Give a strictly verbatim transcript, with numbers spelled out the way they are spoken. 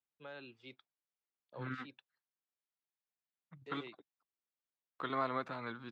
اسمها الفيتو أو إمم. الفيتو. إيه كل هي؟ كل معلوماتي عن الفيديو.